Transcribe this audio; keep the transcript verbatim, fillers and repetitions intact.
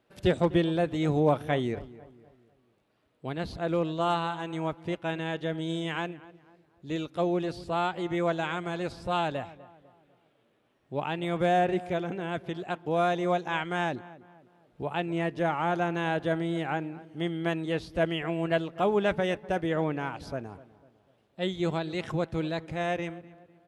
نفتح بالذي هو خير، ونسأل الله أن يوفقنا جميعا للقول الصائب والعمل الصالح، وأن يبارك لنا في الأقوال والأعمال، وأن يجعلنا جميعا ممن يستمعون القول فيتبعون أحسنه. أيها الإخوة الأكارم،